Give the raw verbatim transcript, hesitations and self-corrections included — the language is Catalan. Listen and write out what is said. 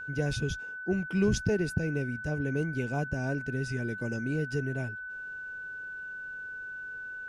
Llaços: un clúster està inevitablement lligat a altres i a l'economia general.